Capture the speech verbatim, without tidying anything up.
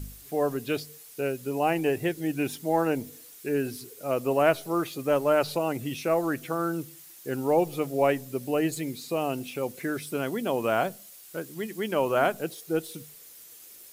before, but just the, the line that hit me this morning is uh, the last verse of that last song. He shall return in robes of white, the blazing sun shall pierce the night. We know that. We we know that. That's that's